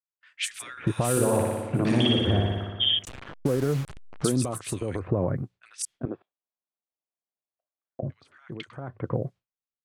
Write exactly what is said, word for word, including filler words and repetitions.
She fired off in a moment of panic. Later, her inbox was overflowing, and it was practical.